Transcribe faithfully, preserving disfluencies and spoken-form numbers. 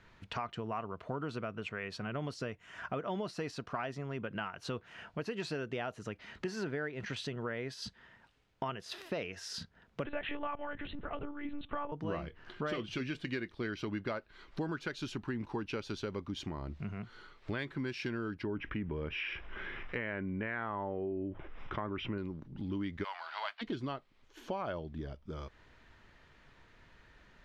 I've talked to a lot of reporters about this race, and I'd almost say, I would almost say surprisingly, but not. So what I just said at the outset is like, this is a very interesting race on its face, but it's actually a lot more interesting for other reasons, probably. Right. Right. So, so just to get it clear, so we've got former Texas Supreme Court Justice Eva Guzman, mm-hmm. Land Commissioner George P. Bush, and now Congressman Louis Gohmert, who I think is not filed yet, though.